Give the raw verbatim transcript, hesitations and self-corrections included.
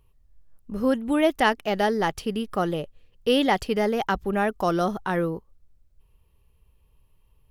ভূতবোৰে তাক এডাল লাঠি দি কলে এই লাঠিডালে আপোনাৰ কলহ আৰু